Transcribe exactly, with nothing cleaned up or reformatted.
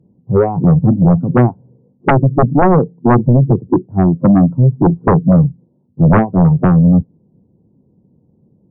เพราะว่าหลายท่านบอกครับว่าเศรษฐกิจโลกรวมทั้งเศรษฐกิจไทยกำลังเข้าสู่เฟสใหม่หรือว่าหลายตอนนี้